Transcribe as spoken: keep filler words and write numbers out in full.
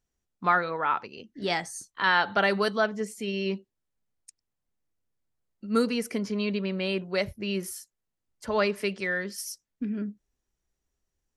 Margot Robbie. Yes. Uh, but I would love to see movies continue to be made with these toy figures. Mm-hmm.